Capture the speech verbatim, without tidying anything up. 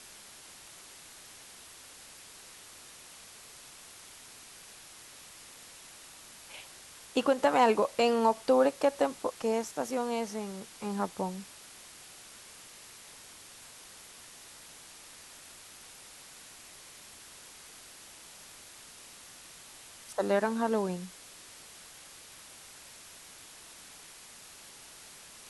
Y cuéntame algo, en octubre, ¿qué tempo- qué estación es en, en Japón? ¿Celebran Halloween?